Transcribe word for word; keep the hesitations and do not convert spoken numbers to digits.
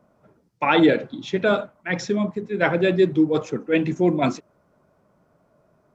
পাই আর কি, সেটা ম্যাক্সিমাম ক্ষেত্রে দেখা যায় যে দু বছর টোয়েন্টি ফোর মান্থস